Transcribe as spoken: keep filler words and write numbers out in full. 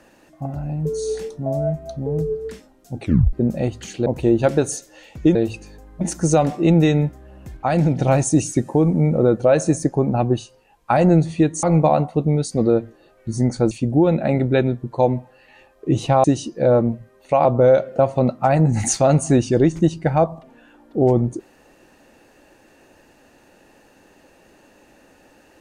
eins, null, null. Okay, ich bin echt schlecht. Okay, ich habe jetzt in echt, insgesamt in den einunddreißig Sekunden oder dreißig Sekunden habe ich einundvierzig Fragen beantworten müssen oder beziehungsweise Figuren eingeblendet bekommen. Ich habe ähm, Frage davon einundzwanzig richtig gehabt und